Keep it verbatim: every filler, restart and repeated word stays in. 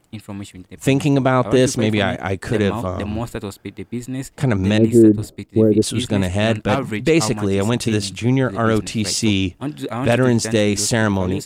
information. Thinking about this, maybe I, I could the have um, the most that will speak the business, kind of measured where this was going to head. But basically, I went to this Junior R O T C Veterans Day ceremony